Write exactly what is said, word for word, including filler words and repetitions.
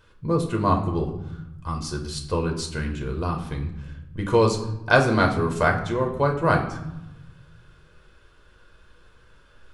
"Most remarkable," answered the stolid stranger, laughing, "because, as a matter of fact, you are quite right.